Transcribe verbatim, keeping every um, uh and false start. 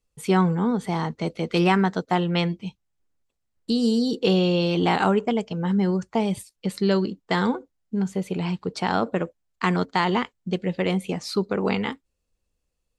¿no? O sea, te, te, te llama totalmente. Y eh, la, ahorita la que más me gusta es Slow It Down. No sé si la has escuchado, pero anótala, de preferencia súper buena.